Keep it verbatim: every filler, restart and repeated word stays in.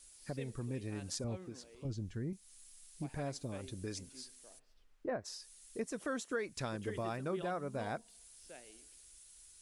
Having permitted himself this pleasantry, he passed on to business. Yes, it's a first-rate time to buy, no doubt of that.